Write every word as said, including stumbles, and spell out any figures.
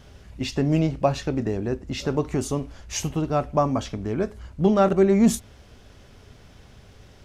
İşte Münih başka bir devlet. İşte bakıyorsun Stuttgart bambaşka bir devlet. Bunlar böyle yüz